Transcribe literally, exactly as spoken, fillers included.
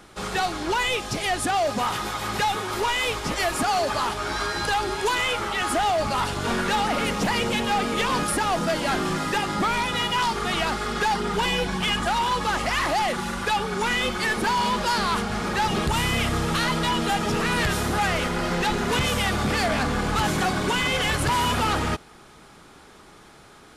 The wait is over. The wait is over. The wait is over. The, he's taking the yokes off of you. The burning off of you. The wait is over. Hey, hey. The wait is over. The wait, I know the time frame, the waiting period, but the wait is over.